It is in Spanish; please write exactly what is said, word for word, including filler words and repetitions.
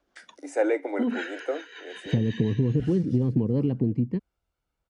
Y sale como el juguito. Y así. Sale como jugo. ¿Se puede, digamos, morder la puntita?